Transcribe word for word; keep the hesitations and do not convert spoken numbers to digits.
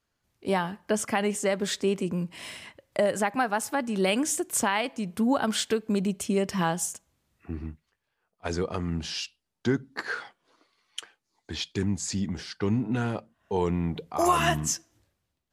Ja, das kann ich sehr bestätigen. Äh, sag mal, was war die längste Zeit, die du am Stück meditiert hast? Also am Stück bestimmt sieben Stunden und am,